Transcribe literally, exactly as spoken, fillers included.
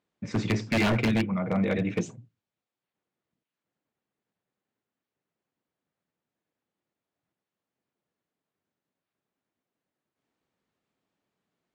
penso si respiri anche lì una grande area difesa.